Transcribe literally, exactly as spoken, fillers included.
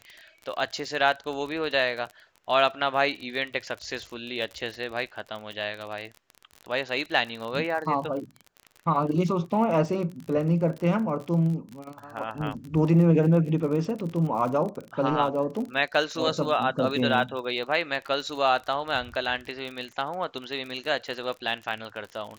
तो अच्छे से रात को वो भी हो जाएगा और अपना भाई इवेंट एक सक्सेसफुली अच्छे से भाई खत्म हो जाएगा भाई। तो भाई सही प्लानिंग हो गई यार ये हाँ तो। भाई, हाँ ये सोचता हूँ ऐसे ही प्लानिंग करते हैं हम, और तुम हाँ हाँ दो दिन में घर में गृह प्रवेश है तो तुम आ जाओ, कल हाँ ही आ हाँ, जाओ तुम, मैं कल सुबह और सुबह सब आता हूँ, अभी करते तो हैं। रात हो गई है भाई, मैं कल सुबह आता हूँ, मैं अंकल आंटी से भी मिलता हूँ और तुमसे भी मिलकर अच्छे से वो प्लान फाइनल करता हूँ,